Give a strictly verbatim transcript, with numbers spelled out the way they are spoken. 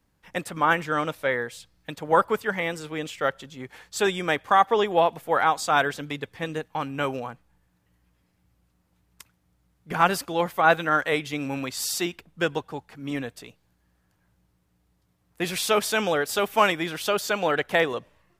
and to mind your own affairs, and to work with your hands as we instructed you, so you may properly walk before outsiders and be dependent on no one. God is glorified in our aging when we seek biblical community. These are so similar. It's so funny. These are so similar to Caleb.